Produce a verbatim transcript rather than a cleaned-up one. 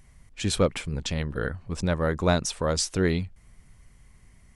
She swept from the chamber, with never a glance for us three.